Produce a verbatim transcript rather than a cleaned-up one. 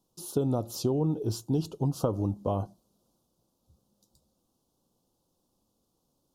Diese Nation ist nicht unverwundbar.